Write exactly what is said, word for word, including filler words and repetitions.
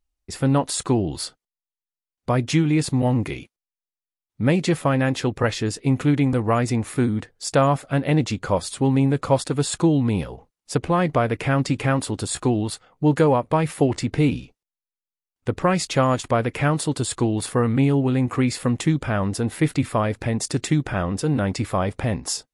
is for not schools. By Julius Mwangi. Major financial pressures including the rising food, staff and energy costs will mean the cost of a school meal, supplied by the county council to schools, will go up by forty p. The price charged by the council to schools for a meal will increase from two pounds fifty-five to two pounds ninety-five.